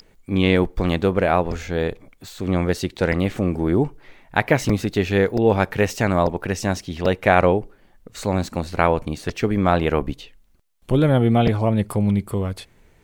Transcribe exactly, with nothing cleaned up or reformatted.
nie je úplne dobré alebo že sú v ňom veci, ktoré nefungujú. Aká si myslíte, že je úloha kresťanov alebo kresťanských lekárov v slovenskom zdravotníctve? Čo by mali robiť? Podľa mňa by mali hlavne komunikovať.